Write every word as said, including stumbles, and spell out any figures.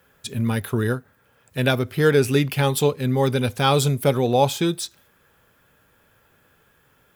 in my career, and I've appeared as lead counsel in more than a thousand federal lawsuits.